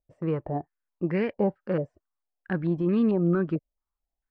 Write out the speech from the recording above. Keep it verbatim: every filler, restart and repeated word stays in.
Света. гэ эф эс. Объединение многих